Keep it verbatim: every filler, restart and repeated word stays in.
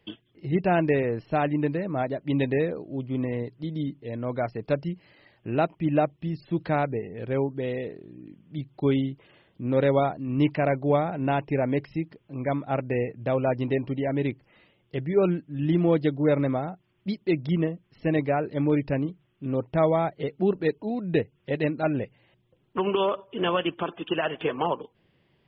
hitande salinde nde ma ƴaɓɓinde nde ujune ɗiɗi e nogas e tati lappi lappi sukaɓe rewɓe ɓikkoy no rewa Nicaragua natira Mexique ngam arde dawlaji ndentuɗi Amérique e biol limoje gouvernement ɓiɓɓe Guinée Sénégal e Mauritanie no tawa e ɓurɓe ɗuɗde eɗen ɗalle. Ɗum ɗo ina waɗi particularité mawɗo